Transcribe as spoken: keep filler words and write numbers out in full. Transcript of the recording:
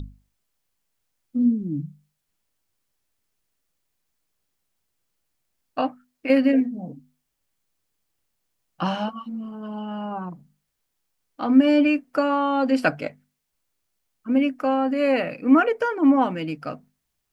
うん。あ、えーでも、ああ、アメリカでしたっけ？アメリカで、生まれたのもアメリカ。